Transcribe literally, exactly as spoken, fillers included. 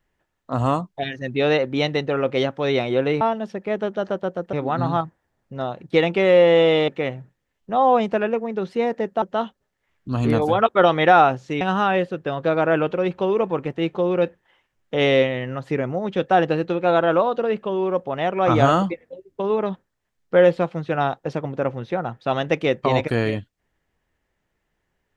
Ajá. En el sentido de bien dentro de lo que ellas podían. Y yo le dije, ah, no sé qué, ta, ta, ta, ta, ta, ta. Que bueno, Ujú, ajá. No, quieren que, que, no, instalarle Windows siete, ta, ta. Y digo, imagínate. bueno, pero mira, si ajá, eso, tengo que agarrar el otro disco duro porque este disco duro eh, no sirve mucho, tal. Entonces tuve que agarrar el otro disco duro, ponerlo ahí, y ahora Ajá. tiene el disco duro, pero esa funciona, esa computadora funciona. Solamente que tiene que Ok. tener